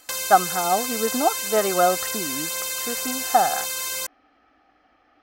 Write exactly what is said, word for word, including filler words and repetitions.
Somehow he was not very well pleased to see her.